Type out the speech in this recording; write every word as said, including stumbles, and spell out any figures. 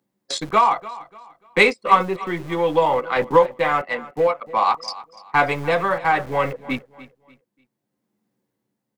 cigars. Based on this review alone, I broke down and bought a box, having never had one before.